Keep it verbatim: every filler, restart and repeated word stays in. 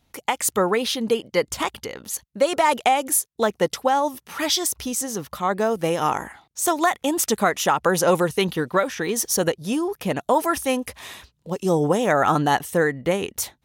expiration date detectives, they bag eggs like the twelve precious pieces of cargo they are. So let Instacart shoppers overthink your groceries so that you can overthink what you'll wear on that third date.